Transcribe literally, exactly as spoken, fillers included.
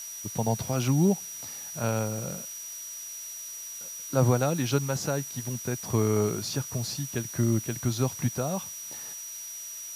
pendant trois jours. Euh, là voilà, les jeunes Maasai qui vont être euh, circoncis quelques, quelques heures plus tard.